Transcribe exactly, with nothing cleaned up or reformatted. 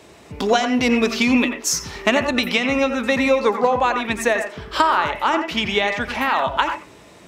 blend in with humans. And at the beginning of the video, the robot even says, "Hi, I'm Pediatric Hal. I